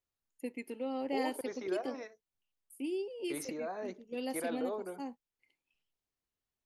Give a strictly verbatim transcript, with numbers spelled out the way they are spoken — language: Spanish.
Se tituló ahora ¡Uh, hace poquito. felicidades! Sí, se Felicidades, tituló qué, la qué gran semana logro. pasada.